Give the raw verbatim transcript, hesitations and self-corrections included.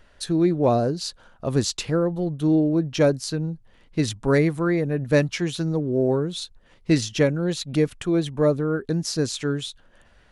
who he was, of his terrible duel with Judson, his bravery and adventures in the wars, his generous gift to his brother and sisters,